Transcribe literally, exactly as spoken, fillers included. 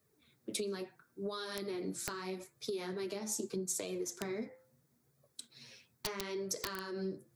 between like one and five p.m., I guess you can say this prayer. And um,